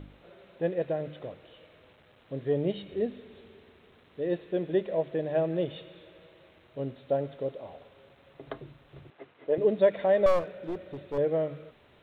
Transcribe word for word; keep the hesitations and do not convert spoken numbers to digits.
denn er dankt Gott. Und wer nicht isst, der isst im Blick auf den Herrn nicht und dankt Gott auch. Denn unser keiner liebt sich selber,